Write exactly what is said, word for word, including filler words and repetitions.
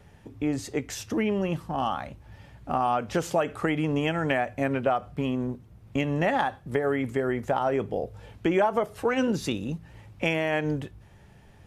is extremely high. Uh, just like creating the internet ended up being, in net, very, very valuable. But you have a frenzy, and